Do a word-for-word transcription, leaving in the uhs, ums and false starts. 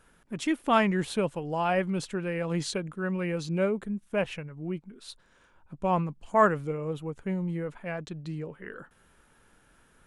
"That you find yourself alive, Mister Dale," he said grimly, "is no confession of weakness upon the part of those with whom you have had to deal here."